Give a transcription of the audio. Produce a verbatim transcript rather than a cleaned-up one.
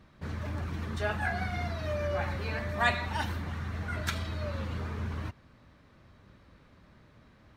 Jump right here, right.